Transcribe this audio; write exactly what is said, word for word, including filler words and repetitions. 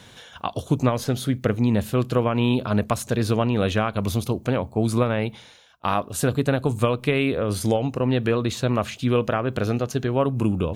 a ochutnal jsem svůj první nefiltrovaný a nepasterizovaný ležák a byl jsem z toho úplně okouzlený. A vlastně takový ten jako velký zlom pro mě byl, když jsem navštívil právě prezentaci pivovaru Brewdog